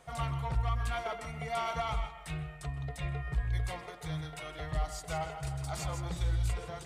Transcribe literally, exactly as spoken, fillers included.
Man come from Naya Bingiada. Me come to tell it to the Rasta. I saw me tell it to the